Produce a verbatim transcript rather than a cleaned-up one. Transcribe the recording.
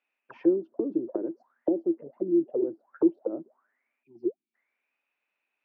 The show's closing credits also continued to list Costa,